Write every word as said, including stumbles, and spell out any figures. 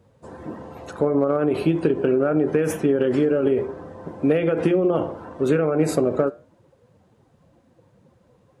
tako imenovani hitri preliminarni testi reagirali negativno oziroma niso nakazali